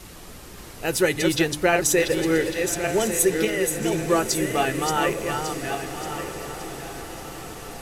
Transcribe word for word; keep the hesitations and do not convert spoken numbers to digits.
That's right, G-Gen's proud to say that we're once again being brought to you by my... Um,